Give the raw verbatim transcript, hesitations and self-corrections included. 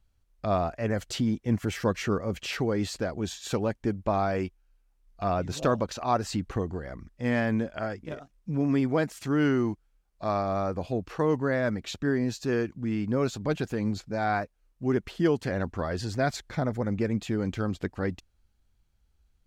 uh, N F T infrastructure of choice that was selected by uh, the Starbucks Odyssey program. And uh, yeah. when we went through uh, the whole program, experienced it, we noticed a bunch of things that would appeal to enterprises. That's kind of what I'm getting to in terms of the criteria.